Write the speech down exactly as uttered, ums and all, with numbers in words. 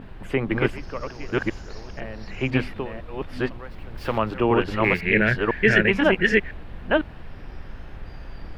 thing because he's got autism and he just thought oh, someone's daughter's an almost, you know, is it, is it, is it, no.